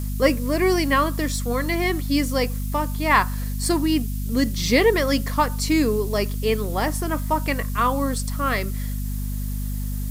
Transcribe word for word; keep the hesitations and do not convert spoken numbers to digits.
Like, literally, now that they're sworn to him, he's like, fuck yeah. So we legitimately cut to, like, in less than a fucking hour's time,